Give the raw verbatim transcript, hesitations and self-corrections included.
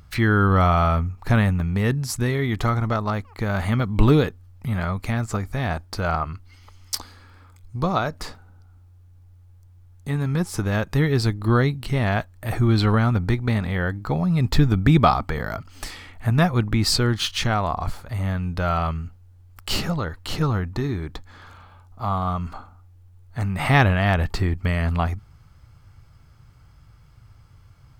If you're uh, kind of in the mids there, you're talking about like uh, Hammett Blewett, you know, cats like that. Um, but in the midst of that, there is a great cat who is around the big band era going into the bebop era, and that would be Serge Chaloff. And um, killer, killer dude. Um, and had an attitude, man. Like,